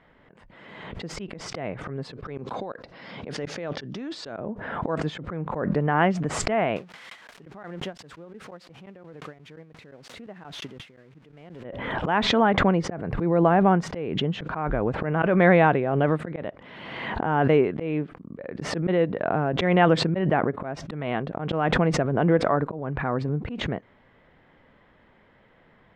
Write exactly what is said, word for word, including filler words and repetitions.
to seek a stay from the Supreme Court. If they fail to do so, or if the Supreme Court denies the stay, the Department of Justice will be forced to hand over the grand jury materials to the House Judiciary, who demanded it. Last July twenty-seventh, we were live on stage in Chicago with Renato Mariotti. I'll never forget it. Uh, they they submitted, uh, Jerry Nadler submitted that request, demand, on July twenty-seventh under its Article one powers of impeachment.